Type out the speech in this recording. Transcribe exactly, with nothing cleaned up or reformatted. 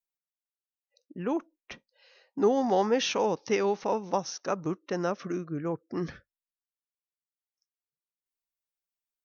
Lort, nå må vi sjå til å få vaska bort denne flugelorten.